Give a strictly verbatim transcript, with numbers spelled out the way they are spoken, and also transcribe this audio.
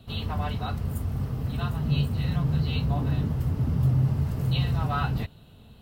に停まります。岩崎じゅうろくじごふん。入川